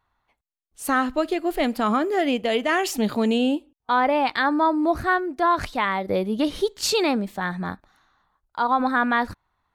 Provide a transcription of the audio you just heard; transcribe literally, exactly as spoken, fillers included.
صحبا که گفت امتحان داری، داری درس میخونی؟ آره، اما مخم داغ کرده دیگه، هیچی نمیفهمم. آقا محمد